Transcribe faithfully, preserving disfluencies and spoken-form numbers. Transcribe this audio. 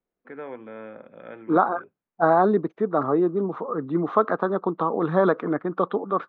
كده والّا أقل والّا لأ، إيه؟ أقل بكتير، ده هي دي المف دي مفاجأة تانية كنت هاقولها لك، إنك أنت تقدر